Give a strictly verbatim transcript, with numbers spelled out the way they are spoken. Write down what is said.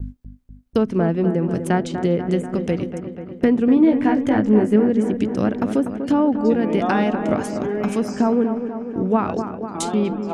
Tot mai avem de învățat și de descoperit. Pentru mine, cartea Dumnezeul risipitor a fost ca o gură de aer proaspăt. A fost ca un wow și